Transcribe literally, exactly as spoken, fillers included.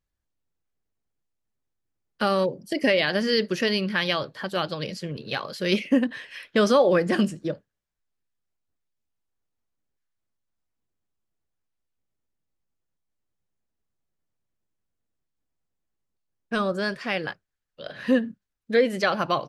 呃，是可以啊，但是不确定他要他抓的重点是不是你要的，所以有时候我会这样子用。但我真的太懒了，我就一直叫他帮我